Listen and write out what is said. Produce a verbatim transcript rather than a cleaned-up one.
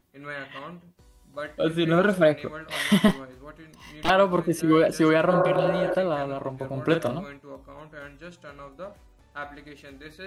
in my account, but oh, si no refresco. Claro, porque si voy, si voy a romper la dieta, la, la rompo completo, ¿no? Go into account and just turn off the application. This is